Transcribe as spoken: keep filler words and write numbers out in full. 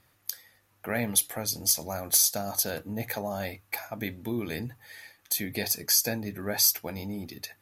Graham's presence allowed starter Nikolai Khabibulin to get extended rest when he needed.